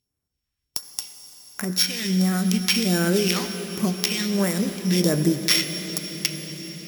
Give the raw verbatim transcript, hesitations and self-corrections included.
Acel nyanga ki pyera aryo pok ki angwen bedo abic